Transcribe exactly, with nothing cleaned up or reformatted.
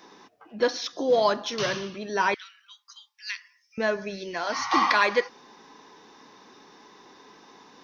The squadron relied on local black mariners to guide it